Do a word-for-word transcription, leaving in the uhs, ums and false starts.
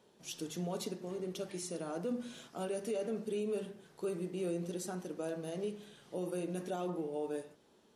što ću moći da ponudim čak i sa radom, ali eto jedan primjer koji bi bio interesantan bar meni, ovaj, na tragu ove